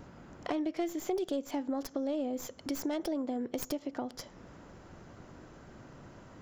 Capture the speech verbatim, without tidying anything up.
And because the syndicates have multiple layers, dismantling them is difficult.